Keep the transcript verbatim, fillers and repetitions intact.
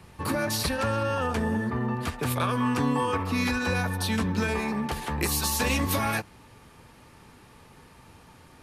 Question if I'm the one he left to blame. It's the same fight.